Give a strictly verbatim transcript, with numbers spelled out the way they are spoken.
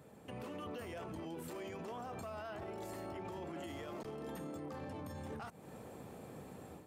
Tudo dei amor, fui um bom rapaz e morro de amor.